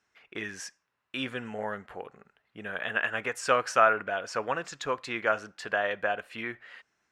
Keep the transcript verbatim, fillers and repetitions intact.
is even more important, you know, and, and I get so excited about it. So I wanted to talk to you guys today about a few